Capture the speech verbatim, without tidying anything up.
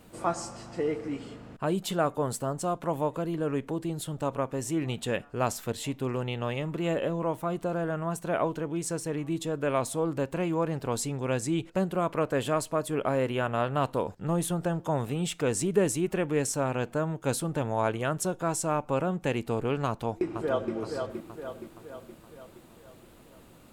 Fast täglich. Aici, la Constanța, provocările lui Putin sunt aproape zilnice. La sfârșitul lunii noiembrie, Eurofighterele noastre au trebuit să se ridice de la sol de trei ori într-o singură zi pentru a proteja spațiul aerian al NATO. Noi suntem convinși că zi de zi trebuie să arătăm că suntem o alianță ca să apărăm teritoriul NATO.